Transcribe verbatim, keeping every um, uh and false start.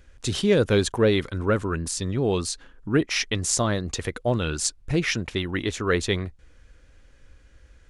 To hear those grave and reverend signors, rich in scientific honours, patiently reiterating,